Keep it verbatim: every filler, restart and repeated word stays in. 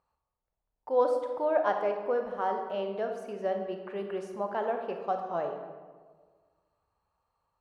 ক'ষ্টকোৰ আটাইতকৈ ভাল end of season বিক্ৰী গ্ৰীষ্মকালৰ শেষত হয়।